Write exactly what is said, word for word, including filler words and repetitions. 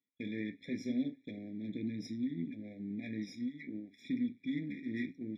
Elle est présente en Indonésie, en Malaisie, aux Philippines et au